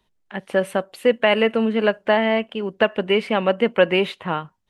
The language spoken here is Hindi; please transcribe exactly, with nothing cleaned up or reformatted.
अच्छा, सबसे पहले तो मुझे लगता है कि उत्तर प्रदेश या मध्य प्रदेश था।